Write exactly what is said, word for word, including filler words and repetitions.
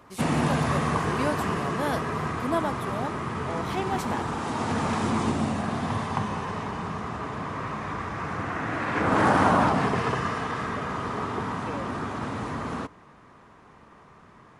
조금만 올려주면은 그나마 좀 어, 할 맛이 나요.